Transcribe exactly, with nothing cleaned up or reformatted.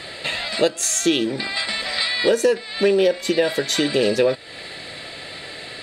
Let's see. What does that bring me up to now for two games? I want